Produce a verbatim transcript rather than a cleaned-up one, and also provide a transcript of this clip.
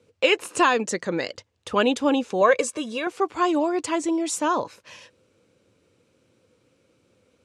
It's time to commit. twenty twenty-four is the year for prioritizing yourself.